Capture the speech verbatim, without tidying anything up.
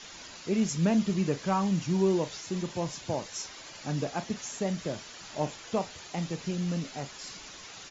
It is meant to be the crown jewel of Singapore sports and the epic centre of top entertainment acts.